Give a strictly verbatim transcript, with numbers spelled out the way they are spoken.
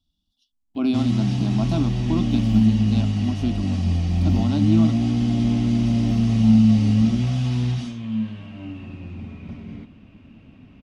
これ読んでたんだけど、まあ多分心ってやつが全然面白いと思う。多分同じような、